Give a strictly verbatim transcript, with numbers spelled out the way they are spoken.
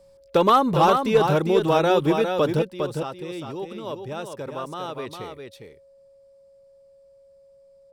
તમામ ભારતીય ધર્મો દ્વારા વિવિધ પદ્ધતિઓ સાથે યોગનો અભ્યાસ કરવામાં આવે છે.